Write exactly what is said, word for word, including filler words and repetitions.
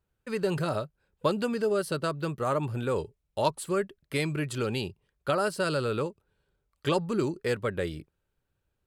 అదేవిధంగా పంతొమ్మిదవ శతాబ్దం ప్రారంభంలో ఆక్స్ఫర్డ్, కేంబ్రిడ్జ్ లోని కళాశాలలలో క్లబ్బులు ఏర్పడ్డాయి.